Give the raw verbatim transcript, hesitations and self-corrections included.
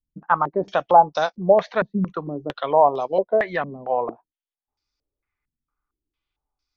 amb aquesta planta mostra símptomes de calor en la boca i en la gola.